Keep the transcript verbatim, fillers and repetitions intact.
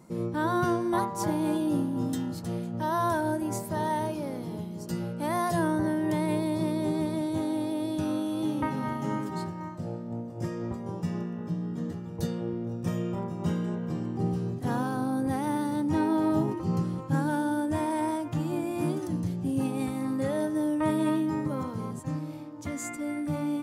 All my chains, all these fires, and all the rage. All I know, all I give, the end of the rainbow is just to live.